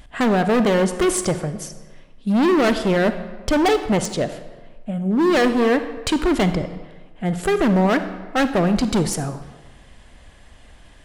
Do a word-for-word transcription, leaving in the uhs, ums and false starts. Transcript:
However, there is this difference. You are here to make mischief, and we are here to prevent it, and furthermore are going to do so.